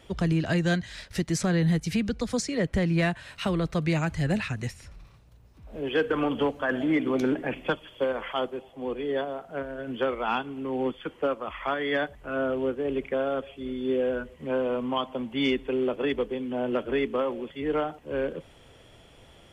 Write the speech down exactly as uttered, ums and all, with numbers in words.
قليل أيضا في اتصال هاتفي بالتفاصيل التالية حول طبيعة هذا الحادث. جد منذ قليل وللأسف حادث مريع نجر عنه ستة ضحايا وذلك في معتمدية الغريبة بين الغريبة وسيرة.